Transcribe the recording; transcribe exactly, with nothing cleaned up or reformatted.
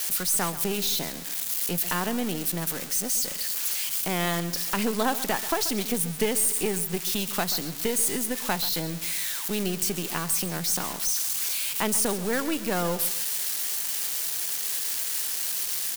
for salvation if Adam and Eve never existed? And I loved that question because this is the key question. This is the question we need to be asking ourselves. And so where we go